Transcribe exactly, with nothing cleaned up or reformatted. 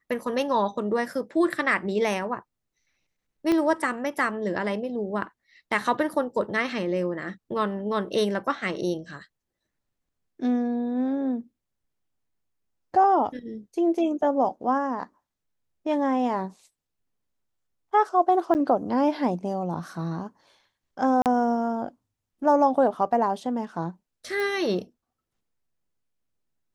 เป็นคนไม่ง้อคนด้วยคือพูดขนาดนี้แล้วอ่ะไม่รู้ว่าจำไม่จำหรืออะไรไม่รู้อ่ะแต่เขาเป็นคนกดง่ายหายเร็วนะงอนงอนเองแล้วก็หายเองค่ะอืมก็อืจมริงๆจะบอกว่ายังไงอ่ะถ้าเขาเป็นคนกดง่ายหายเร็วเหรอคะเออเราลองคุยกับเขาไปแล้วใช่ไหมคะใช่